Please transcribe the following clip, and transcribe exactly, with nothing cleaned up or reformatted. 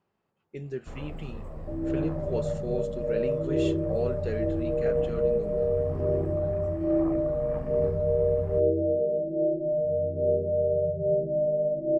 In the treaty, Philip was forced to relinquish all territory captured in the war.